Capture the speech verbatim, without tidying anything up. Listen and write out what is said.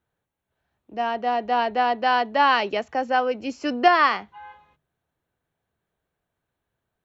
Да, да, да, да, да, да, я сказал, иди сюда.